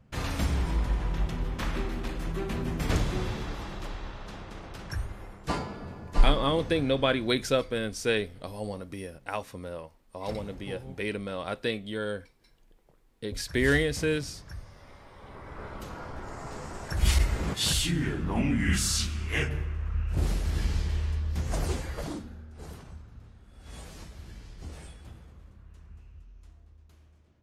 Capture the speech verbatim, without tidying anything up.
I don't think nobody wakes up and say, oh, I want to be an alpha male. Oh, I want to be a beta male. I think your experiences